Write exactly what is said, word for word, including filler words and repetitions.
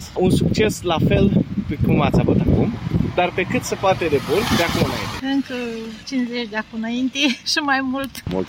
Un succes la fel cum ați avut acum, dar pe cât se poate de bun de acum înainte. Încă cincizeci de acum înainte și mai mult. Mulțumesc.